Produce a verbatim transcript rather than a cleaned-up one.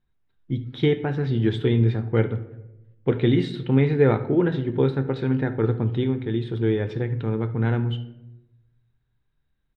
¿Y qué pasa si yo estoy en desacuerdo? Porque listo, tú me dices de vacunas y yo puedo estar parcialmente de acuerdo contigo en que listo, lo ideal sería que todos nos vacunáramos.